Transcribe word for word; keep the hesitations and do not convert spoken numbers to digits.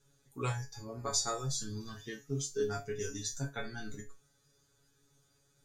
Las películas estaban basadas en unos libros de la periodista Carmen Rico.